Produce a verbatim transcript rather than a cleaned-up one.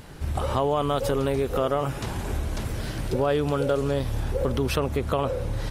हवा न चलने के कारण वायुमंडल में प्रदूषण के कण